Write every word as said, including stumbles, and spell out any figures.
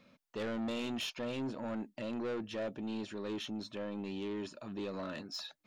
There remained strains on Anglo-Japanese relations during the years of the alliance.